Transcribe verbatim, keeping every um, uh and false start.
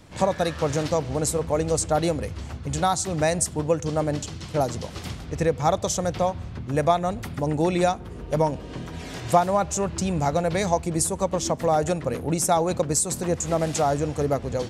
अठारह तारिख पर्यंत भुवनेश्वर कलिंग स्टाडियम रे इंटरनेशनल मेन्स फुटबॉल टूर्नामेंट खेल ए भारत समेत लेबानन मंगोलिया एवं वानुआटुर टीम भाग ने हॉकी विश्वकप सफल आयोजन पर ओडिशा आउ एक विश्वस्तरीय टूर्नामेंट आयोजन करने को जाउछि।